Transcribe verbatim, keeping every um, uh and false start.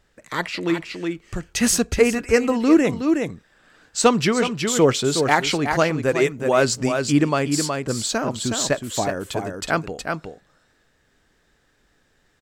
actually, actually participated, participated in the looting. In the looting. Some Jewish, Some Jewish sources, sources actually claim that it that was it the was Edomites, Edomites themselves, themselves who set, who set fire, fire to the temple. To the temple.